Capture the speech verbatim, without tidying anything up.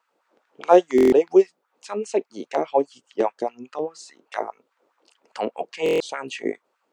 例如你會珍惜而家可以有更多時間同屋企人相處